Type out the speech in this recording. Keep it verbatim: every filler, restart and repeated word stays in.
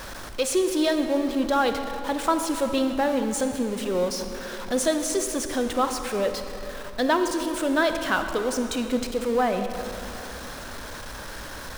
It seems the young woman who died had a fancy for being buried in something of yours, and so the sisters come to ask for it, and I was looking for a nightcap that wasn't too good to give away.